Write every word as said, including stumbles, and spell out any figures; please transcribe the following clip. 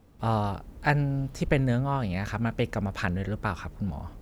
เอ่ออันที่เป็นเนื้องอกอย่างเงี้ยครับมันเป็นกรรมพันธุ์ด้วยหรือเปล่าครับคุณหมอ